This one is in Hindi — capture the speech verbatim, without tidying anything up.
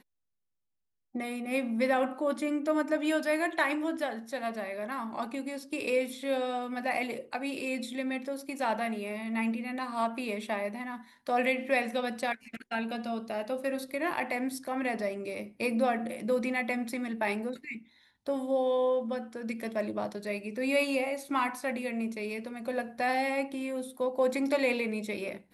नहीं नहीं, विदाउट कोचिंग तो मतलब ये हो जाएगा, टाइम बहुत जा- चला जाएगा ना। और क्योंकि उसकी एज मतलब एल- अभी एज लिमिट तो उसकी ज्यादा नहीं है, नाइनटीन एंड हाफ ही है शायद, है ना। तो ऑलरेडी ट्वेल्थ का बच्चा अठारह साल का तो होता है, तो फिर उसके ना अटेम्प्ट्स कम रह जाएंगे। एक दो दो तीन अटेम्प्ट्स ही मिल पाएंगे उसमें। तो वो बहुत दिक्कत वाली बात हो जाएगी। तो यही है, स्मार्ट स्टडी करनी चाहिए। तो मेरे को लगता है कि उसको कोचिंग तो ले लेनी चाहिए।